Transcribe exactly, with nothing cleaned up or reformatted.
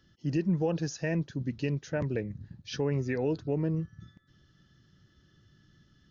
He didn't want his hand to begin trembling, showing the old woman